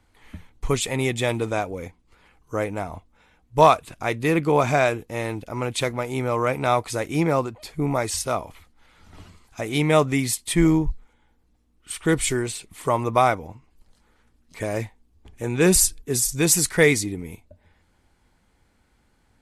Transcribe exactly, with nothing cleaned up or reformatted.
push any agenda that way right now. But I did go ahead, and I'm going to check my email right now because I emailed it to myself. I emailed these two scriptures from the Bible. Okay? And this is this is crazy to me.